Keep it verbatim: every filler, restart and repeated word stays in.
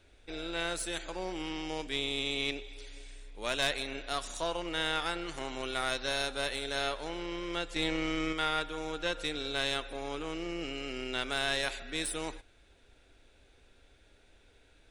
إلا سحر مبين ولئن أخرنا عنهم العذاب إلى أمة معدودة ليقولن ما يحبسه